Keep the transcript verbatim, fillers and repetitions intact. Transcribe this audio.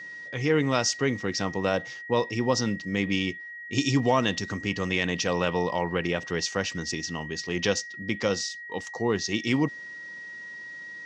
Hearing last spring, for example, that, well, he wasn't maybe, he, he wanted to compete on the N H L level already after his freshman season, obviously, just because, of course, he, he would